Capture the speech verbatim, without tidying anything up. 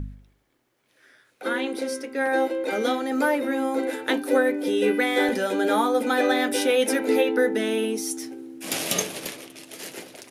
I'm just a girl, alone in my room. I'm quirky, random, and all of my lampshades are paper-based.